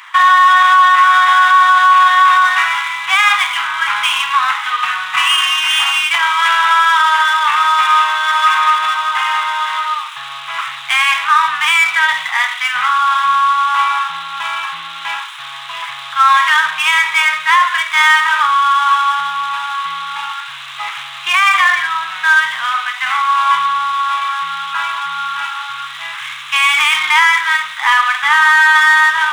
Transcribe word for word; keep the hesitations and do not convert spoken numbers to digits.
Que en el alma está guardado.